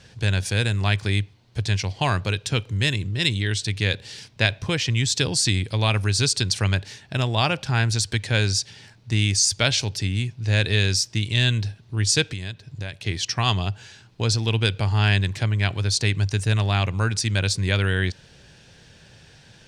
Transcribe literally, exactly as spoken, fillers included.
benefit and likely potential harm, but it took many, many years to get that push, and you still see a lot of resistance from it. And a lot of times it's because the specialty that is the end recipient, in that case trauma, was a little bit behind in coming out with a statement that then allowed emergency medicine, the other areas.